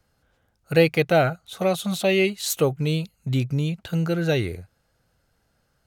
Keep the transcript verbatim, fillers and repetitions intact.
रैकेटा सरासनस्रायै स्ट्रोकनि दिगनि थोंगोर जायो।